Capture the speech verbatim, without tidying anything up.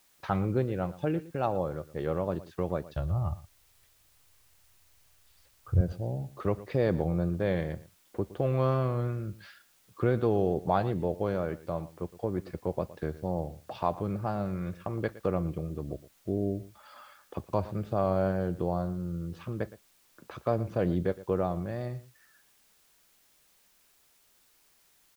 당근이랑 컬리플라워 이렇게 여러 가지 들어가 있잖아. 그래서 그렇게 먹는데 보통은 그래도 많이 먹어야 일단 몇 컵이 될 것 같아서 밥은 한 삼백 그램 정도 먹고 닭가슴살도 한 삼백, 닭가슴살 이백 그램에